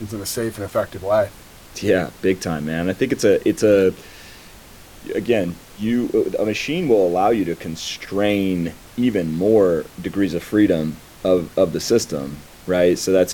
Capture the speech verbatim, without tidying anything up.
in a safe and effective way. Yeah, big time, man. I think it's a, it's a, again, you, a machine will allow you to constrain even more degrees of freedom of, of the system, right? So that's